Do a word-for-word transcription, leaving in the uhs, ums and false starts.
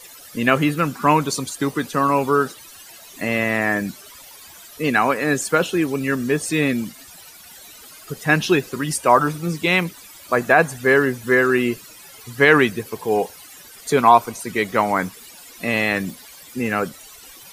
You know, he's been prone to some stupid turnovers, and, you know, and especially when you're missing potentially three starters in this game, like, that's very, very, very difficult to an offense to get going. And, you know,